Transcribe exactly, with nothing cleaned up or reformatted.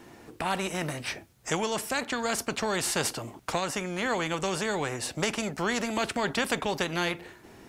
Body image. It will affect your respiratory system, causing narrowing of those airways, making breathing much more difficult at night